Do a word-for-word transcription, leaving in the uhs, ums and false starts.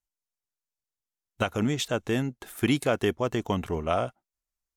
Dacă nu ești atent, frica te poate controla